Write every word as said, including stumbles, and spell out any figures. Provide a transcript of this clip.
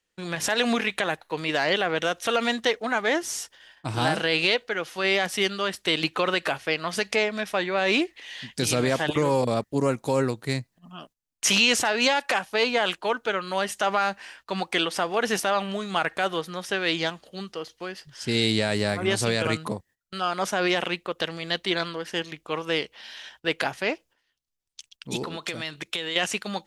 Me sale muy rica la comida, eh, la verdad. Solamente una vez la Ajá. regué, pero fue haciendo este licor de café. No sé qué me falló ahí ¿Te y me sabía salió. puro, a puro alcohol o qué? Ajá. Sí, sabía a café y alcohol, pero no estaba, como que los sabores estaban muy marcados, no se veían juntos, pues. Sí, ya, ya, no Había sabía sincron. rico. No, no sabía rico. Terminé tirando ese licor de, de café y como que Ucha. me quedé así como